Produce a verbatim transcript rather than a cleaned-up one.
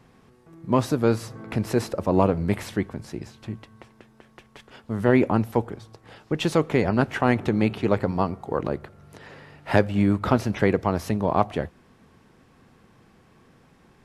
Most of us consist of a lot of mixed frequencies. We're very unfocused, which is okay. I'm not trying to make you like a monk or like have you concentrate upon a single object.